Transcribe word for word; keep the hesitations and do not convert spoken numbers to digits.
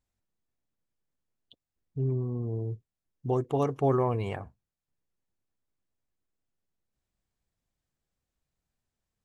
Mm, voy por Polonia.